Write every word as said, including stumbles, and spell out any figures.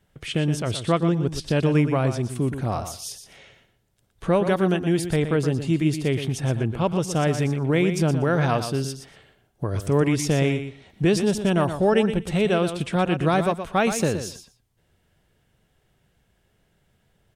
are struggling with steadily rising food costs. Pro-government newspapers and T V stations have been publicizing raids on warehouses where authorities say businessmen are hoarding potatoes to try to drive up prices.